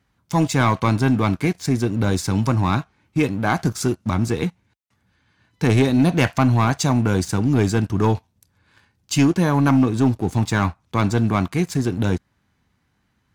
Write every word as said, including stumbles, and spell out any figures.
Phong trào toàn dân đoàn kết xây dựng đời sống văn hóa hiện đã thực sự bám rễ, thể hiện nét đẹp văn hóa trong đời sống người dân thủ đô. Chiếu theo năm nội dung của phong trào toàn dân đoàn kết xây dựng đời